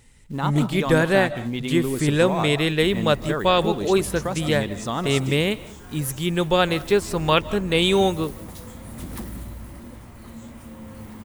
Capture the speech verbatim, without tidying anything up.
मिगी डर ऐ जे फिल्म मेरे लेई मती भावुक होई सकदी ऐ ते में इसगी निभाने च समर्थ नेईं होङ।